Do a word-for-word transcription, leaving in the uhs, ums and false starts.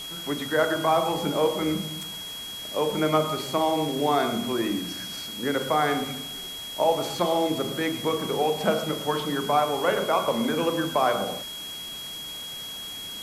Would you grab your Bibles and open, open them up to Psalm one, please? You're going to find all the Psalms, a big book of the Old Testament portion of your Bible, right about the middle of your Bible.